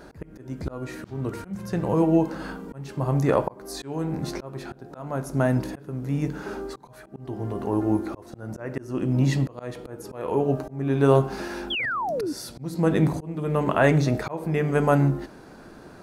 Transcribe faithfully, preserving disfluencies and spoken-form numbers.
kriegt ihr die, glaube ich, für hundertfünfzehn Euro. Manchmal haben die auch Aktionen. Ich glaube, ich hatte damals meinen F M V sogar für unter hundert Euro gekauft. Und dann seid ihr so im Nischenbereich bei zwei Euro pro Milliliter. Das muss man im Grunde genommen eigentlich in Kauf nehmen, wenn man